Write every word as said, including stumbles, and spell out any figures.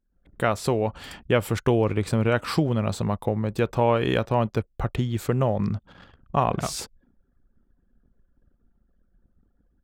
så. Jag förstår liksom reaktionerna som har kommit. Jag tar, jag tar inte parti för någon alls. Ja.